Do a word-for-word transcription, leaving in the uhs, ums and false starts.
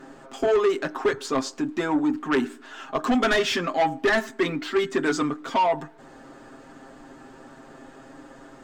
poorly equips us to deal with grief. A combination of death being treated as a macabre